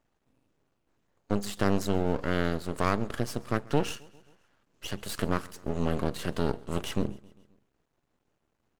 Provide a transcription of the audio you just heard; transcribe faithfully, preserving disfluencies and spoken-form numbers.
und sich dann so, äh, so Wadenpresse praktisch. Ich habe das gemacht, oh mein Gott, ich hatte wirklich